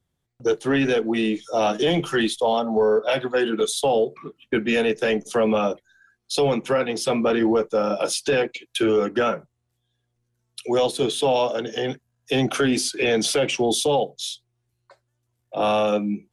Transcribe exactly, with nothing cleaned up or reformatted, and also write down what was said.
The three that we uh, increased on were aggravated assault, which could be anything from uh, someone threatening somebody with a, a stick to a gun. We also saw an in, increase in sexual assaults. Um,